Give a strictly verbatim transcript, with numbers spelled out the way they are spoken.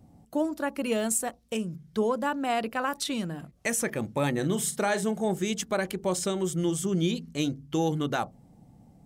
contra a criança em toda a América Latina. Essa campanha nos traz um convite para que possamos nos unir em torno da